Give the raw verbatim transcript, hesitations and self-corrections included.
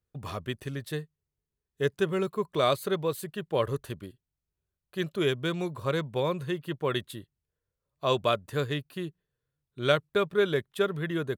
ମୁଁ ଭାବିଥିଲି ଯେ ଏତେବେଳକୁ କ୍ଲାସ୍‌ରେ ବସିକି ପଢ଼ୁଥିବି, କିନ୍ତୁ ଏବେ ମୁଁ ଘରେ ବନ୍ଦ ହେଇକି ପଡ଼ିଚି ଆଉ ବାଧ୍ୟ ହେଇକି ଲ୍ୟାପ୍‌ଟପ୍‌ରେ ଲେକ୍‌ଚର୍ ଭିଡିଓ ଦେଖୁଚି ।